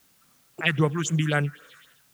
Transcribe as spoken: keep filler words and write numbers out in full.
ayat dua puluh sembilan.